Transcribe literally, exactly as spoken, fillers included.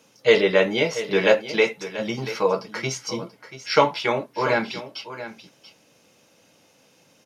Elle est la nièce de l'athlète Linford Christie, champion olympique.